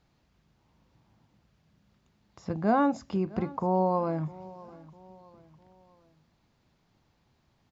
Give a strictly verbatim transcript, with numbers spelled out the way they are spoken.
цыганские приколы